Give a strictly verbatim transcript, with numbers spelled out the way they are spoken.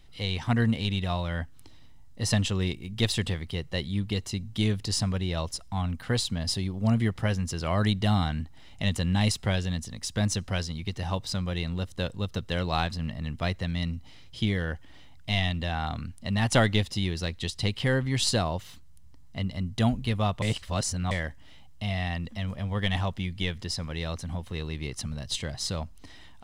a one hundred eighty dollars essentially gift certificate that you get to give to somebody else on Christmas. So you, one of your presents is already done, and it's a nice present, it's an expensive present. You get to help somebody and lift the, lift up their lives and, and invite them in here. And um, and that's our gift to you, is like, just take care of yourself and, and don't give up us in there. And, and, and we're going to help you give to somebody else and hopefully alleviate some of that stress. So